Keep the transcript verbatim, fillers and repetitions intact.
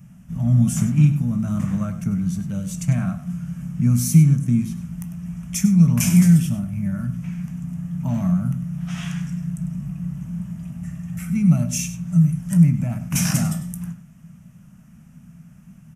almost an equal amount of electrode as it does tap, you'll see that these two little ears on here are pretty much, let me, let me back this up.